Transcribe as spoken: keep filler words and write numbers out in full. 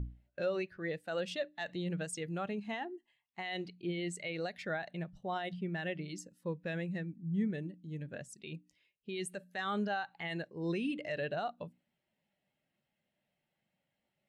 Early Career Fellowship at the University of Nottingham, and is a lecturer in Applied Humanities for Birmingham Newman University. He is the founder and lead editor of